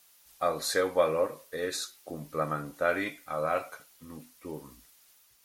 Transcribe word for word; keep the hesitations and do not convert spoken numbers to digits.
El seu valor és complementari a l'arc nocturn.